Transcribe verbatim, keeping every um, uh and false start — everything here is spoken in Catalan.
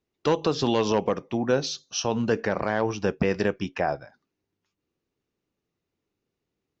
Totes les obertures són de carreus de pedra picada.